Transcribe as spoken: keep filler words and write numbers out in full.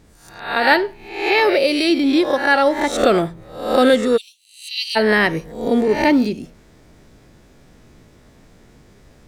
aɗan heewɓe e leydi ndi ko karaw haccono kono jooni alnaaɓe ko mburu tan njiɗi